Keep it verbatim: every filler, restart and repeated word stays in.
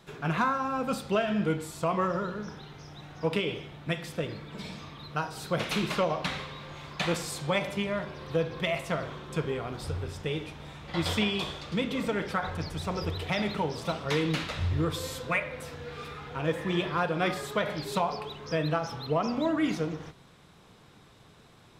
and have a splendid summer. Okay, next thing, that sweaty sock. The sweatier, the better, to be honest at this stage. You see, midges are attracted to some of the chemicals that are in your sweat. And if we add a nice sweaty sock, then that's one more reason